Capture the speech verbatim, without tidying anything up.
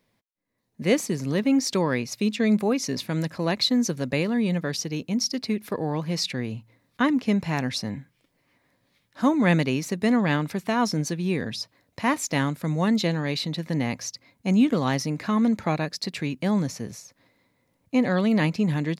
This is Living Stories, featuring voices from the collections of the Baylor University Institute for Oral History. I'm Kim Patterson. Home remedies have been around for thousands of years, passed down from one generation to the next, and utilizing common products to treat illnesses. In early nineteen hundreds